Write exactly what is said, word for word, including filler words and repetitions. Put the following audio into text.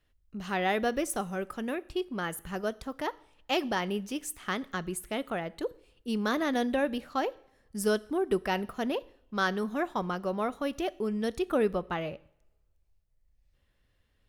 ভাড়াৰ বাবে চহৰখনৰ ঠিক মাজভাগত থকা এক বাণিজ্যিক স্থান আৱিষ্কাৰ কৰাটো ইমান আনন্দৰ বিষয় য'ত মোৰ দোকানখনে মানুহৰ সমাগমৰ সৈতে উন্নতি কৰিব পাৰে।